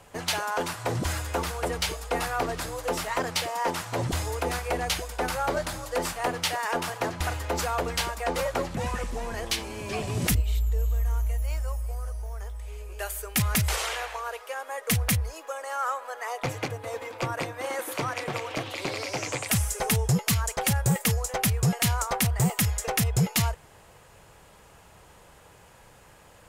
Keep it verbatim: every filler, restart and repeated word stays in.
मुझे कुत्ते का वजूद शहरता है खुदा गेरा कुत्ते का वजूद शहरता है मन पर्चा बना के दे दो कौन कौन थे लिस्ट बना के दे दो कौन कौन थे दस मार मार मार के मैं डोन नहीं बनया मैंने जितने भी मारे में सारे डोन थे दस लोग मार के मैं डोन नहीं बना मैंने जितने भी मार